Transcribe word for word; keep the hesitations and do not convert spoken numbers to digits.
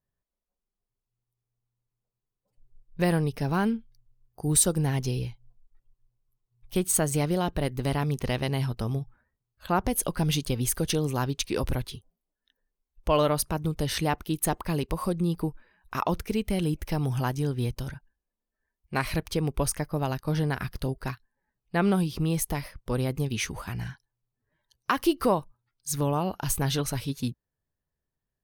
Veronika Van, Kúsok nádeje. Keď sa zjavila pred dverami dreveného domu, chlapec okamžite vyskočil z lavičky oproti. Polorozpadnuté šľapky capkali po chodníku a odkryté lítka mu hladil vietor. Na chrbte mu poskakovala kožená aktovka, na mnohých miestach poriadne vyšúchaná. Akiko! Zvolal a snažil sa chytiť.